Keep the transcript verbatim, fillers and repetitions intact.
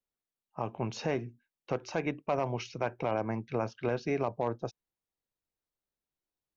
El Consell, tot seguit va demostrar clarament que l'Església i la Porta